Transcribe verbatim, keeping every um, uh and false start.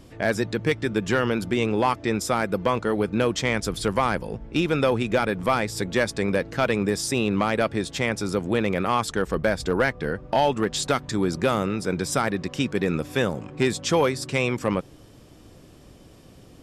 as it depicted the Germans being locked inside the bunker with no chance of survival, even though he got advice suggesting that cutting this scene might up his chances of winning an Oscar for Best Director. Aldrich stuck to his guns and decided to keep it in the film. His choice came from a